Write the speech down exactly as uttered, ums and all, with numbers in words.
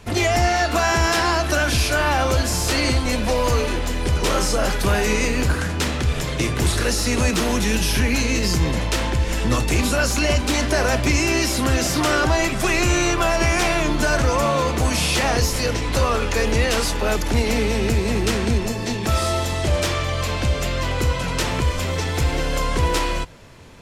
Небо отражало синевой в глазах твоих. И пусть красивой будет жизнь, но ты взрослеть не торопись. Мы с мамой вымолим дорогу счастья, только не споткнись.